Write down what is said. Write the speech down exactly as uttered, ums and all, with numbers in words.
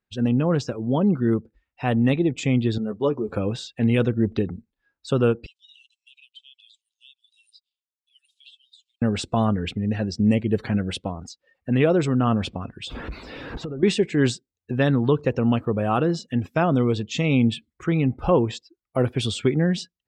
And they noticed that one group had negative changes in their blood glucose and the other group didn't. So the people that had responders, meaning they had this negative kind of response, and the others were non-responders. So the researchers then looked at their microbiotas and found there was a change pre and post artificial sweeteners